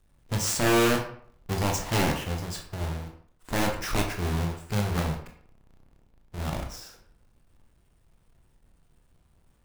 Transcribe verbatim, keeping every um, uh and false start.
And Sarah was as harsh as his crime, full of treachery and fiend-like malice.